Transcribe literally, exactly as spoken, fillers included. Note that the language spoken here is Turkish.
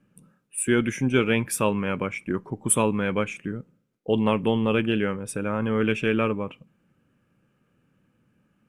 Suya düşünce renk salmaya başlıyor, koku salmaya başlıyor. Onlar da onlara geliyor mesela. Hani öyle şeyler var.